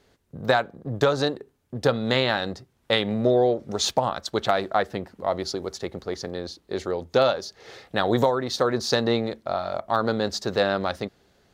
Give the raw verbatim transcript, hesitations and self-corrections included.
that doesn't demand a moral response, which I, I think obviously what's taking place in is, Israel does. Now, we've already started sending uh, armaments to them. I think